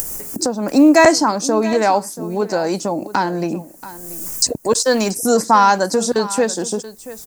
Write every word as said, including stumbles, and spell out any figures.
叫什么应该享受医疗服务的一种案例，不是你自发的，就是确实是